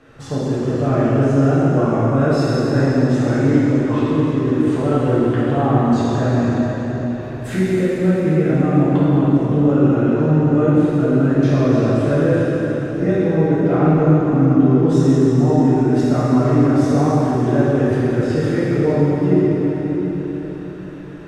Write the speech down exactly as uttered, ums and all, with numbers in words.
صوت القطاع غزة أبو عباس يتهم إسرائيل بالتخطيط لإفراج القطاع عن سكانه. في كلمته أمام قمة دول الكومنولث الملك تشارلز الثالث يدعو للتعلم من دروس الماضي الاستعماري الصعب في بلاد في الباسيفيك ومضي